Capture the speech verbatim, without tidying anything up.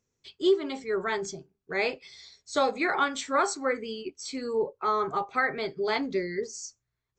even if you're renting, right? So if you're untrustworthy to um, apartment lenders,